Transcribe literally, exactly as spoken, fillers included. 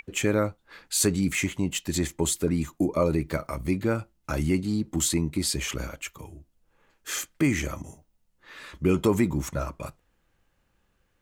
večera sedí všichni čtyři v postelích u Alrika a Viga a jedí pusinky se šlehačkou. V pyžamu. Byl to Vigův nápad.